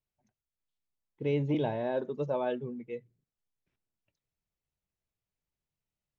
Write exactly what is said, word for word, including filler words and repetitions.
Crazy लाया यार तू तो सवाल ढूंढ के।